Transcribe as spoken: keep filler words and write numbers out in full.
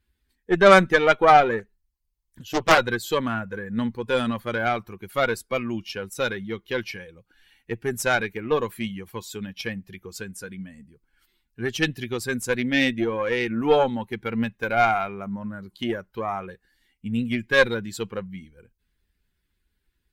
e davanti alla quale suo padre e sua madre non potevano fare altro che fare spallucce, alzare gli occhi al cielo e pensare che il loro figlio fosse un eccentrico senza rimedio. L'eccentrico senza rimedio è l'uomo che permetterà alla monarchia attuale in Inghilterra di sopravvivere.